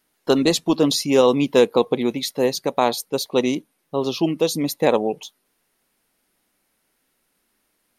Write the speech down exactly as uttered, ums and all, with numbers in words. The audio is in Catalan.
També es potencia el mite que el periodista és capaç d'esclarir els assumptes més tèrbols.